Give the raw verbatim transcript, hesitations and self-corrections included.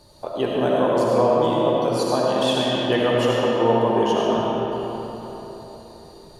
Jednego z zbrodni odezwanie się jego brzechu było podejrzane.